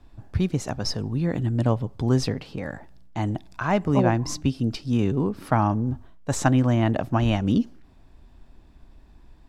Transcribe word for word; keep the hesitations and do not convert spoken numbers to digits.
Previous episode, we are in the middle of a blizzard here, and I believe oh. I'm speaking to you from the sunny land of Miami.